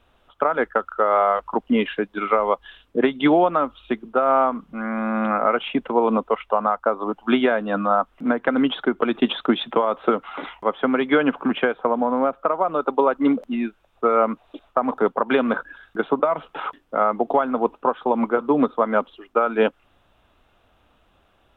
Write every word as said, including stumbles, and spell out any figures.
Австралия, как крупнейшая держава региона, всегда м, рассчитывала на то, что она оказывает влияние на, на экономическую и политическую ситуацию во всем регионе, включая Соломоновы острова. Но это был одним из э, самых проблемных государств. Э, буквально вот в прошлом году мы с вами обсуждали